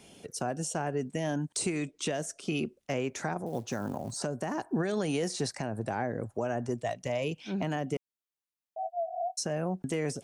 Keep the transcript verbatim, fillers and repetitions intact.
So I decided then to just keep a travel journal. So that really is just kind of a diary of what I did that day. Mm-hmm. And I did. So there's